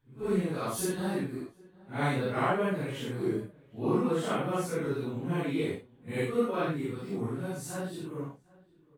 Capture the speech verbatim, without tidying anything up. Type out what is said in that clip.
இப்போ எனக்கு அப்செட்டா இருக்கு. நான் இந்த பிராட்பேண்ட் கனெக்ஷனுக்கு ஒரு வருஷம் அட்வான்ஸ் கட்டுறதுக்கு முன்னாடியே நெட்வொர்க் குவாலிட்டியை பத்தி ஒழுங்கா விசாரிச்சிருக்கணும்.